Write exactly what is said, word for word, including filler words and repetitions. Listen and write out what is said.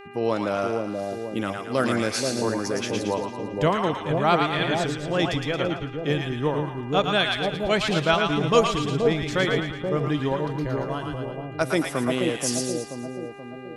and, uh, you know, learning this organization as well. Darnold and Robbie Anderson played together in New York. Up next, a question about the emotions of being traded from New York to Carolina. I think for me, it's